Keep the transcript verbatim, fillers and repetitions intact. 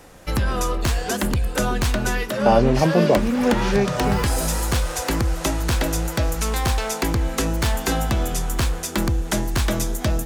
나는 한 번도 안 힘을 이렇게.